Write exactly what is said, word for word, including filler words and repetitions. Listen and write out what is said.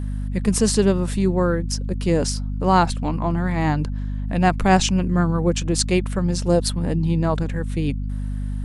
It consisted of a few words, a kiss, the last one, on her hand, and that passionate murmur which had escaped from his lips when he knelt at her feet.